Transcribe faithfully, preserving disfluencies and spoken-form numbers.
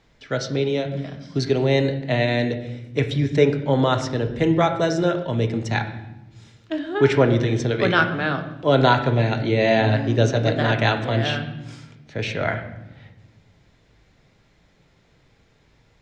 WrestleMania, yes. Who's going to win, and if you think Omos is going to pin Brock Lesnar or make him tap. Uh-huh. Which one do you think it's going to be? Or knock him out. Or knock him out, yeah. He does have that, that knockout punch, yeah. For sure.